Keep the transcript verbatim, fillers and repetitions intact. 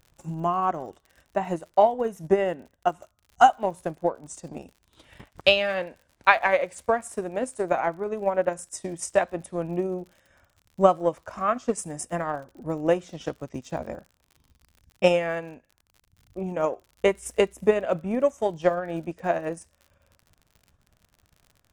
modeled, that has always been of utmost importance to me. And I, I expressed to the mister that I really wanted us to step into a new level of consciousness in our relationship with each other. And, you know, it's it's been a beautiful journey because